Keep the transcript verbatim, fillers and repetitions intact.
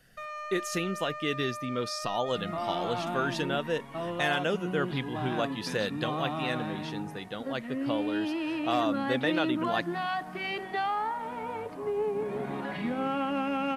It seems like it is the most solid and polished version of it, and I know that there are people who, like you said, don't like the animations, they don't like the colors, um, they may not even like